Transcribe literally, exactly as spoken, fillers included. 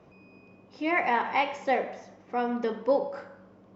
Here are excerpts from the book.